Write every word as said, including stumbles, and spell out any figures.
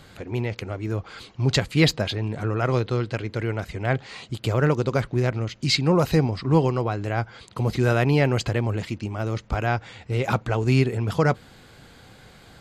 Fermín, es que no ha habido muchas fiestas en, a lo largo de todo el territorio nacional y que ahora lo que toca es cuidarnos. Y si no lo hacemos, luego no valdrá. Como ciudadanía no estaremos legitimados para eh, aplaudir el mejor